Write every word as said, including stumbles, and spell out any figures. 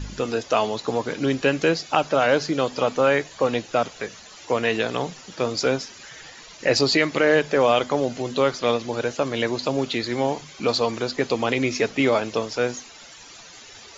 donde estábamos, como que no intentes atraer, sino trata de conectarte con ella, ¿no? Entonces, eso siempre te va a dar como un punto extra. A las mujeres también les gusta muchísimo los hombres que toman iniciativa, entonces